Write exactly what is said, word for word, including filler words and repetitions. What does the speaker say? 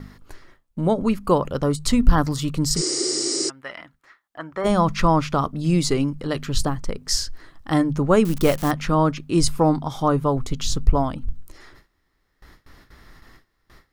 And what we've got are those two paddles you can see there, and they are charged up using electrostatics, and the way we get that charge is from a high voltage supply.